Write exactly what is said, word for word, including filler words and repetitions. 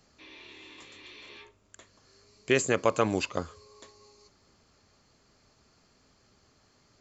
песня патамушка